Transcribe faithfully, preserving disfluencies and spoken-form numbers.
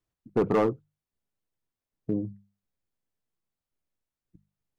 Petróleo, sim.